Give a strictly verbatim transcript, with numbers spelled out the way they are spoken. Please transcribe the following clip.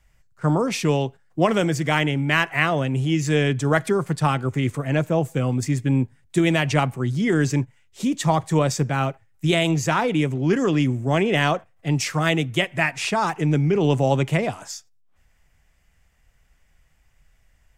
commercial. One of them is a guy named Matt Allen. He's a director of photography for N F L Films. He's been doing that job for years. And he talked to us about the anxiety of literally running out and trying to get that shot in the middle of all the chaos.